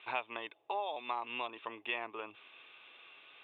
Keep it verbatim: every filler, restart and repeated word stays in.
have made all my money from gambling.